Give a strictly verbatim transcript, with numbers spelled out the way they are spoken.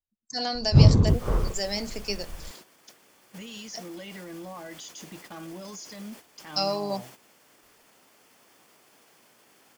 مثلا ده بيختلف من زمان في كده. These were later enlarged to become Willesden Town Hall.